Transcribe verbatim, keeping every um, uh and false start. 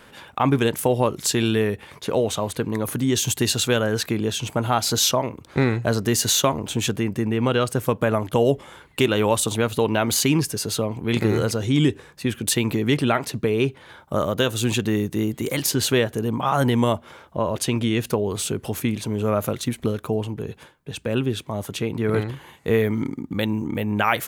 ambivalent forhold til, øh, til årsafstemninger, fordi jeg synes, det er så svært at adskille. Jeg synes, man har sæson. Mm. Altså, det er sæson, synes jeg, det, det er nemmere. Det er også derfor, Ballon d'Or gælder jo også, som jeg forstår, den nærmest seneste sæson, hvilket mm. altså hele, så vi skulle tænke virkelig langt tilbage, og, og derfor synes jeg, det, det, det er altid svært. Det er meget nemmere at, at tænke i efterårets profil, som jo så i hvert fald Tipsbladet kår, som blev, blev spalvis meget fortjent i øvrigt. Mm. Øhm, men, men nej,